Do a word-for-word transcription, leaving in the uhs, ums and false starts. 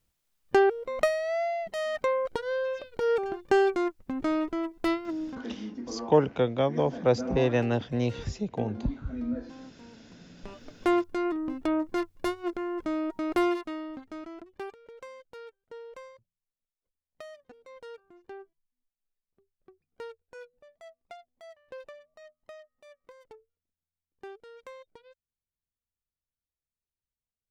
Сколько годов расстрелянных них секунд?